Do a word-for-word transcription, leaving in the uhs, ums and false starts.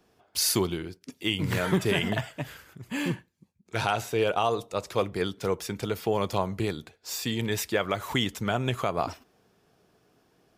Absolut ingenting. Det här säger allt att Carl Bildt tar upp sin telefon och tar en bild. Cynisk jävla skitmänniska, va?